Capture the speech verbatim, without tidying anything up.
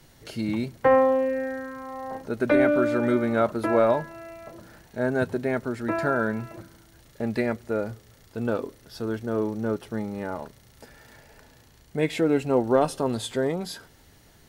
key, that the dampers are moving up as well, and that the dampers return and damp the, the note, so there's no notes ringing out. Make sure there's no rust on the strings.